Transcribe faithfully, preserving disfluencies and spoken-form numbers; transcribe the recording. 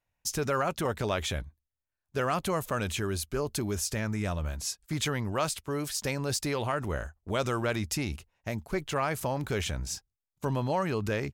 to their outdoor collection. Their outdoor furniture is built to withstand the elements, featuring rust-proof stainless steel hardware, weather-ready teak, and quick-dry foam cushions. For Memorial Day,